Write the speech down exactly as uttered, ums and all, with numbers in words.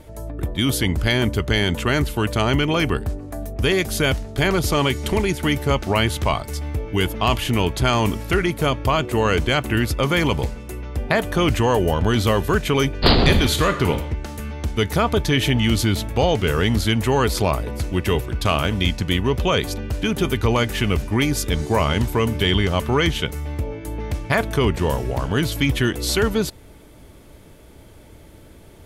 reducing pan-to-pan transfer time and labor. They accept Panasonic twenty-three cup rice pots with optional Town thirty cup pot drawer adapters available. Atco drawer warmers are virtually indestructible. The competition uses ball bearings in drawer slides, which over time need to be replaced due to the collection of grease and grime from daily operation. Atco drawer warmers feature service